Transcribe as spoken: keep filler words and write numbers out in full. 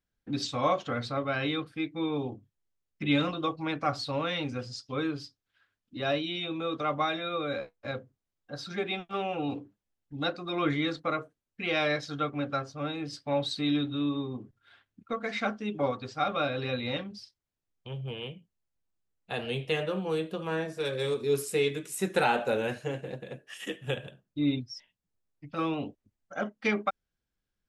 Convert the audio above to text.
de software, sabe? Aí eu fico criando documentações, essas coisas. E aí o meu trabalho é, é, é sugerindo metodologias para criar essas documentações com auxílio do de qualquer chatbot, sabe? L L Ms. Uhum. É, não entendo muito, mas é, eu, eu sei do que se trata, né? Isso. Então, é porque